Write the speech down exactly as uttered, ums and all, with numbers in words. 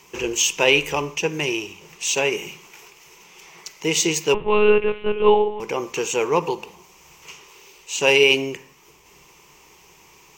and spake unto me, saying, This is the word of the Lord unto Zerubbabel, saying,